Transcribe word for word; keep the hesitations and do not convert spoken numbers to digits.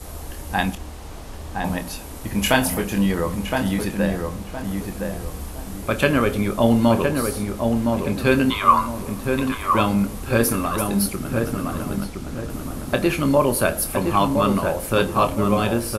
and and it. You can transfer it to Neuro. You can transfer use it there. Neuro. Use it there. By generating your own models, generating your own model, you can turn a neuron, you can turn into your own personalized instrument. Personalized instrument. Additional model sets from Hartman or third-party providers.